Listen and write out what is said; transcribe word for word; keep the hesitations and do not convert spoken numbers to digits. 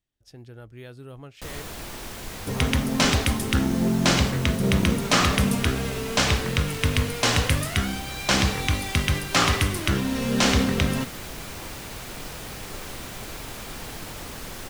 আছেন জনাব রিয়াজুর রহমান সাহেব।